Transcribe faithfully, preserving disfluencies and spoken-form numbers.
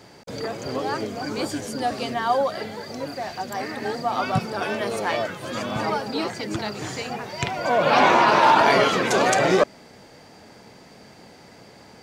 Wir sitzen da genau ungefähr rein drüber, aber auf der anderen Seite. Wir sitzen da gesehen.